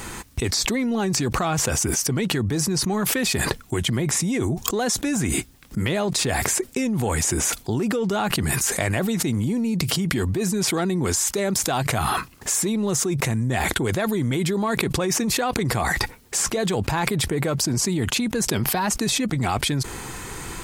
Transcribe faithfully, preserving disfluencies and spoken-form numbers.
It streamlines your processes to make your business more efficient, which makes you less busy. Mail checks, invoices, legal documents, and everything you need to keep your business running with Stamps dot com. Seamlessly connect with every major marketplace and shopping cart. Schedule package pickups and see your cheapest and fastest shipping options